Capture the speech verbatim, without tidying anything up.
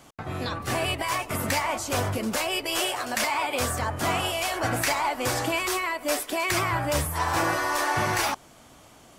Now payback is a bad chick, and baby, I'm the baddest. Stop playing with a savage. Can't have this, can't have this.